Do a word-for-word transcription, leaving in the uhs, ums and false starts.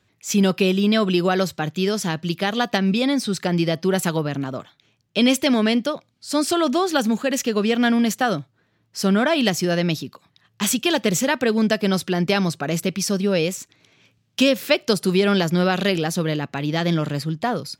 sino que el I N E obligó a los partidos a aplicarla también en sus candidaturas a gobernador. En este momento, son solo dos las mujeres que gobiernan un estado, Sonora y la Ciudad de México. Así que la tercera pregunta que nos planteamos para este episodio es, ¿qué efectos tuvieron las nuevas reglas sobre la paridad en los resultados?